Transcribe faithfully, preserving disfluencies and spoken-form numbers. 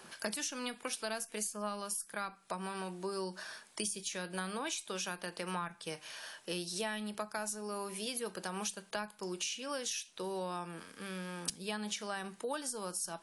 Катюша мне в прошлый раз присылала скраб, по-моему, был «Тысяча одна ночь», тоже от этой марки. Я не показывала его в видео, потому что так получилось, что я начала им пользоваться,